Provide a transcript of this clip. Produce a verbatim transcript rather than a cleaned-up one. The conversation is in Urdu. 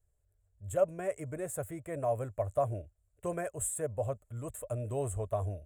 جب میں ابن صفی کے ناول پڑھتا ہوں تو میں اس سے بہت لطف اندوز ہوتا ہوں۔